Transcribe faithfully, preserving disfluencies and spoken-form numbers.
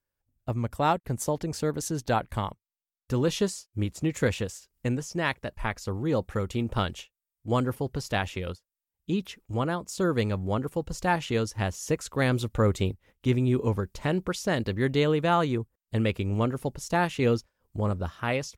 of McLeod Consulting Services dot com. Delicious meets nutritious in the snack that packs a real protein punch. Wonderful Pistachios. Each one-ounce serving of Wonderful Pistachios has six grams of protein, giving you over ten percent of your daily value and making Wonderful Pistachios one of the highest